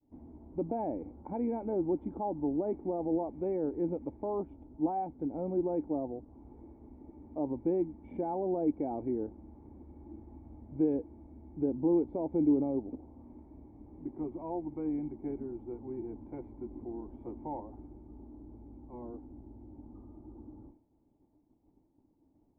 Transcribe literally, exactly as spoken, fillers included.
The bay. How do you not know what you call the lake level up there isn't the first, last, and only lake level of a big shallow lake out here that that blew itself into an oval? Because all the bay indicators that we have tested for so far are